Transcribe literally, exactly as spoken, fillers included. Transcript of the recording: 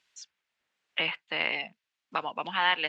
Este, vamos, vamos a darle